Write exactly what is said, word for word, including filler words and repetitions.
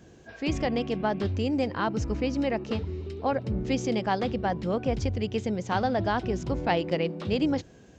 Fridge करने के बाद दो तीन दिन आप उसको फ्रिज में रखें और फ्रिज से निकालने के बाद धो के अच्छे तरीके से मसाला लगा के उसको फ्राई करें। मेरी